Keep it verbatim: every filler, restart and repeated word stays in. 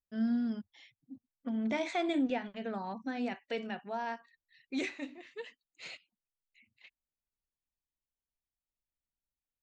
อืมอืมได้แค่หนึ่งอย่างเองเหรอไม่อยากเป็นแบบว่า